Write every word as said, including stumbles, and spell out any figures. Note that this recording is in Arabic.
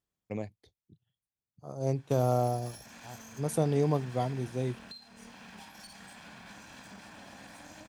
معلومات. آه، انت ع- مثلا يومك بيبقى عامل ازاي؟